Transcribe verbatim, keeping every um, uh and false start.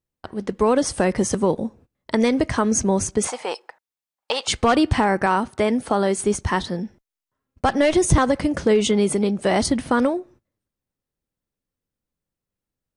with the broadest focus of all, and then becomes more specific. Each body paragraph then follows this pattern. But notice how the conclusion is an inverted funnel?